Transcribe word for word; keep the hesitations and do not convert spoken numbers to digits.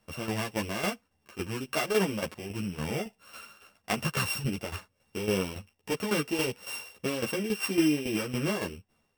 사용하거나 그물이 까다롭나 보군요. 안타깝습니다. 예. 보통 이렇게 예, 샌드위치 연유는